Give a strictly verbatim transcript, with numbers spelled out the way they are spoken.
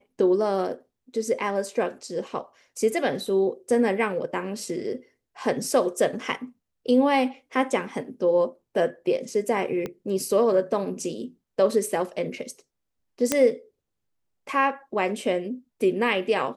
读了就是 Alice Strout 之后，其实这本书真的让我当时很受震撼，因为他讲很多的点是在于你所有的动机都是 self-interest， 就是他完全 deny 掉